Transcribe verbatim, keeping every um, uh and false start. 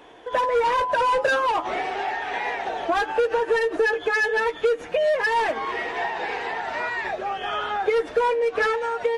याद तಗೊಂಡ್ರು forty percent सरकार किसकी है, किसको निकालोगे?